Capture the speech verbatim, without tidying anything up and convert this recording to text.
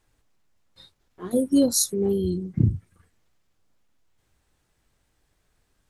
Ay, Dios mío.